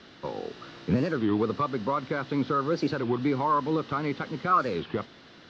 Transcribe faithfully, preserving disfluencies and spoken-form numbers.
In an interview with the Public Broadcasting Service, he said it would be horrible if tiny technicalities kept